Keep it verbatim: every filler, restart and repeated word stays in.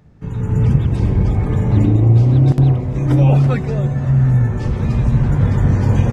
Oh my God.